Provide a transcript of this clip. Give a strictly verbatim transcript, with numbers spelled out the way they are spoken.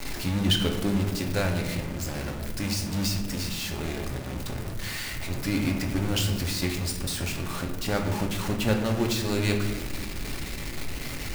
Ты видишь, как тонет Титаник, я не знаю, там тысяч, десять тысяч человек на этом тонет. И ты, и ты понимаешь, что ты всех не спасешь, хотя бы хоть, хоть одного человека.